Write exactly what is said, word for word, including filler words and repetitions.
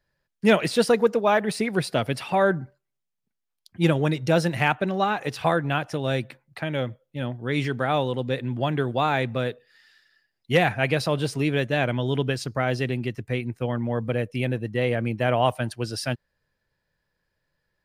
you know, it's just like with the wide receiver stuff. It's hard, you know, when it doesn't happen a lot, it's hard not to like kind of, you know, raise your brow a little bit and wonder why. But yeah, I guess I'll just leave it at that. I'm a little bit surprised they didn't get to Peyton Thorne more, but at the end of the day, I mean, that offense was essentially